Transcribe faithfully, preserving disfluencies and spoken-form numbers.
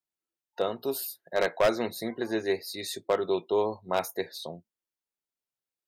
Tantos era quase um simples exercício para o doutor Masterson.